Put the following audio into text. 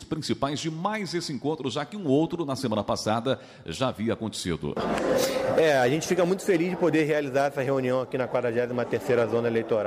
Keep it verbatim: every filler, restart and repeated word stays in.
principais de mais esse encontro, já que um outro, na semana passada, já havia acontecido. É, a gente fica muito feliz de poder realizar essa reunião aqui na quadragésima terceira Zona Eleitoral.